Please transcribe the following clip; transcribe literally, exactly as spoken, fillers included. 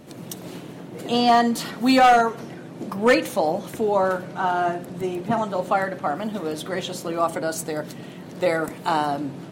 And we are grateful for uh, the Palenville Fire Department, who has graciously offered us their their um,